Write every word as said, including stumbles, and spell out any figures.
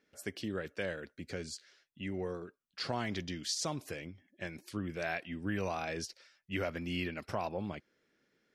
That's the key right there, because you were trying to do something, and through that you realized you have a need and a problem. Like